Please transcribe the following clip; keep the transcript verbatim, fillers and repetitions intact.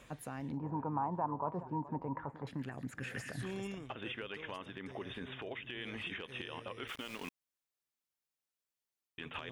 sein in diesem gemeinsamen Gottesdienst mit den christlichen Glaubensgeschwistern? Also ich werde quasi dem Gottesdienst vorstehen, ich werde hier eröffnen und den Teil